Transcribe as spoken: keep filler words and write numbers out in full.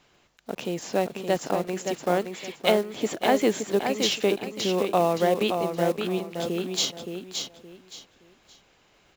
Okay, so I think that's our next difference. And his eyes is looking straight into a rabbit in a green cage.